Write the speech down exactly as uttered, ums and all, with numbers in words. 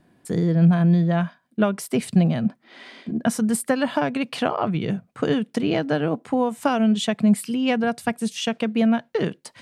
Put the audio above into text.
i den här nya lagstiftningen. Alltså det ställer högre krav ju på utredare och på förundersökningsledare att faktiskt försöka bena ut.